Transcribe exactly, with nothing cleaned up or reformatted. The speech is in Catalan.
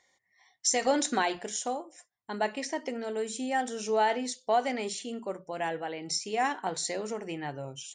Segons Microsoft, amb aquesta tecnologia els usuaris poden així incorporar el valencià als seus ordinadors.